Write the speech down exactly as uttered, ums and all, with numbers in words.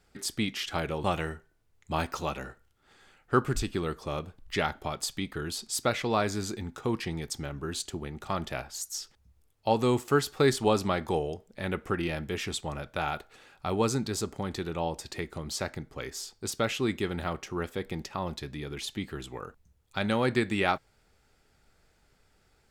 speech titled Clutter, My Clutter. Her particular club, Jackpot Speakers, specializes in coaching its members to win contests. Although first place was my goal, and a pretty ambitious one at that, I wasn't disappointed at all to take home second place, especially given how terrific and talented the other speakers were. I know I did the app